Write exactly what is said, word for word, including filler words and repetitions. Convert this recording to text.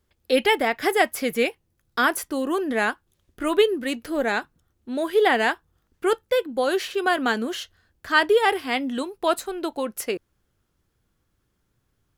এটা দেখা যাচ্ছে যে আজ তরুণরা, প্রবীণ বৃদ্ধরা, মহিলারা, প্রত্যেক বয়সসীমার মানুষ খাদি আর হ্যান্ডলুম পছন্দ করছে।